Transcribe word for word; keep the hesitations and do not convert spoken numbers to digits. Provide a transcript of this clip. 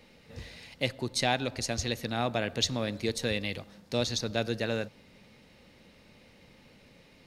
escuchar los que se han seleccionado para el próximo veintiocho de enero. Todos esos datos ya los